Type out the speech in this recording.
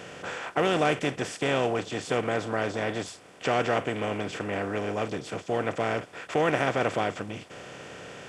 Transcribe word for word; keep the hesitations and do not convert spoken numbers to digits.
I really liked it. The scale was just so mesmerizing. I just, jaw-dropping moments for me. I really loved it. So four and a five, four and a half out of five for me.